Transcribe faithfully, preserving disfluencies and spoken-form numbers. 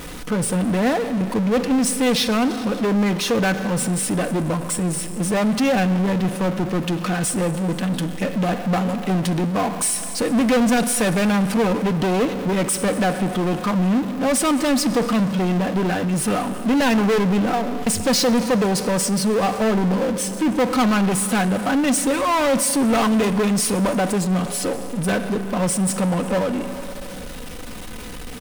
present there. They could do it in the station, but they make sure that person see that the box is, is empty and ready for people to cast their vote and to get that ballot into the box. So it begins at seven, and throughout the day, we expect that people will come in. Now sometimes people complain that the line is long. The line will be long, especially for those persons who are early birds. People come and they stand up and they say, oh, it's too long, they're going slow, but that is not so. It's that the persons come out early.